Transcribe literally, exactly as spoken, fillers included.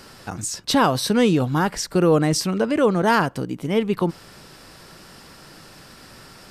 Ciao, sono io, Max Corona, e sono davvero onorato di tenervi con...